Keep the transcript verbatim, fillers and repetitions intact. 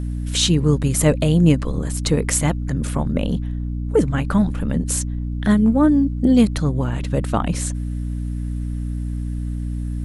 if she will be so amiable as to accept them from me, with my compliments, and one little word of advice.